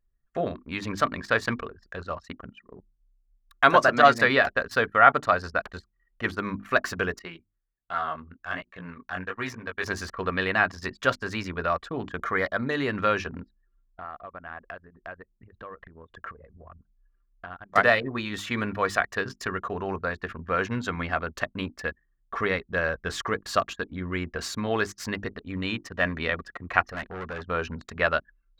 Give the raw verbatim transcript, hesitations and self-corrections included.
form using something so simple as, as our sequence rule. And That's what that amazing. does, so yeah, that, so for advertisers, that just gives them flexibility. Um, and it can, and the reason the business is called A Million Ads is it's just as easy with our tool to create a million versions uh, of an ad as it, as it historically was to create one. Uh, and today right. we use human voice actors to record all of those different versions, and we have a technique to create the the script such that you read the smallest snippet that you need to then be able to concatenate all of those versions together